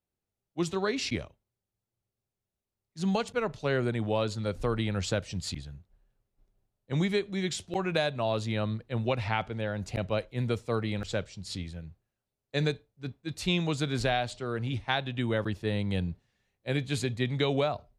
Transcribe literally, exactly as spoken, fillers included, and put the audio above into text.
was the ratio. He's a much better player than he was in the thirty interception season. And we've we've explored it ad nauseum and what happened there in Tampa in the thirty interception season. And the, the, the team was a disaster and he had to do everything and and it just it didn't go well.